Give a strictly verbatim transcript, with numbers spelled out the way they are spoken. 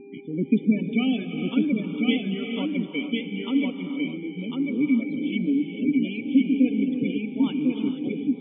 So what's this plan? John, I'm going to spit in your fucking face. Spit in your fucking face. I'm going to